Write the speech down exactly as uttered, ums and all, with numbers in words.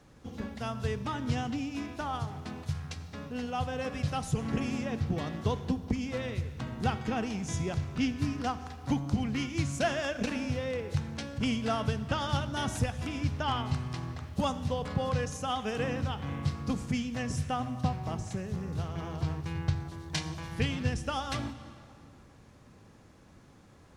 De mañanita, la veredita sonríe cuando tu pie la acaricia y la cuculí se ríe y la ventana se agita cuando por esa vereda tu fina estampa pasea. Fina estampa